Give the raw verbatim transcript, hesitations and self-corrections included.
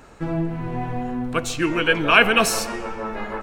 But you will enliven us